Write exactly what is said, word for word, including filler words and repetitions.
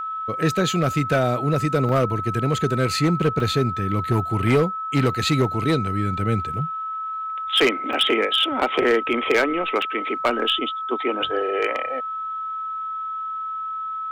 Esta es una cita, una cita anual, porque tenemos que tener siempre presente lo que ocurrió y lo que sigue ocurriendo, evidentemente, ¿no? Sí, así es. Hace quince años las principales instituciones de